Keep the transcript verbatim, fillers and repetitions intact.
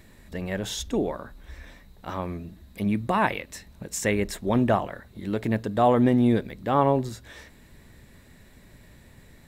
thing at a store, um, and you buy it. Let's say it's one dollar. You're looking at the dollar menu at McDonald's.